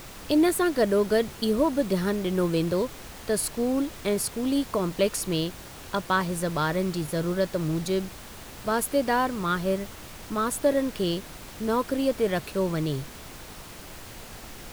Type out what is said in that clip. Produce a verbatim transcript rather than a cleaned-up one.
इन सां गॾोगॾु इहो बि ध्यानु ॾिनो वेंदो त स्कूल ऐं स्कूली काम्पलेक्स में अपाहिज़ ॿारनि जी ज़रूरत मूजिबि वास्तेदार माहिर मास्तरनि खे नौकरीअ ते रखियो वञे।